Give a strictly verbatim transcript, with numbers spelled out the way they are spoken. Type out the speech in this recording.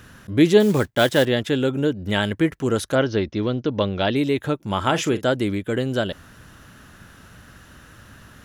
बिजन भट्टाचार्याचें लग्न ज्ञानपीठ पुरस्कार जैतिवंत बंगाली लेखक महाश्वेता देवीकडेन जालें.